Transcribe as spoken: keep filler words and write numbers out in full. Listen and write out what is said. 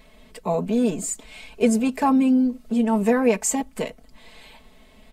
obese, it's becoming, you know, very accepted.